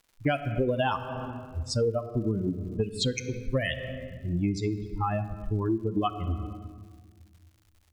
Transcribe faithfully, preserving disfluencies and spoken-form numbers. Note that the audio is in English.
got the bullet out and sewed up the wound with a bit of surgical thread and using to tie up a torn good luck in.